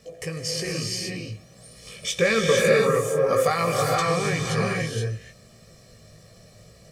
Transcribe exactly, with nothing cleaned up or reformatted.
can see. Stand before a thousand times.